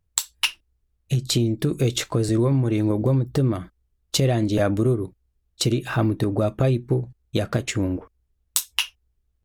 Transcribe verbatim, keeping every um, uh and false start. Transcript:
Ekintu ekikozirwe omu muringo gw'omutima ky'erangi ya bururu kiri aha mutwe gwa payipu ya kacungwa.